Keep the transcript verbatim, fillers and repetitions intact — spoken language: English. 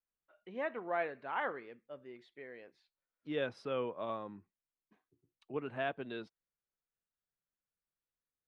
he had to write a diary of, of the experience. Yeah. So, um, what had happened is